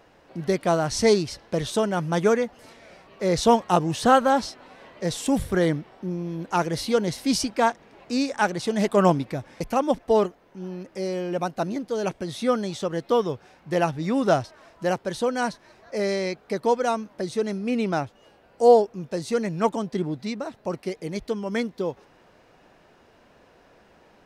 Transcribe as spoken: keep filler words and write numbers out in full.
de cada seis personas mayores eh, son abusadas, eh, sufren mm, agresiones físicas y agresiones económicas. Estamos por mm, el levantamiento de las pensiones y sobre todo de las viudas, de las personas eh, que cobran pensiones mínimas o mm, pensiones no contributivas, porque en estos momentos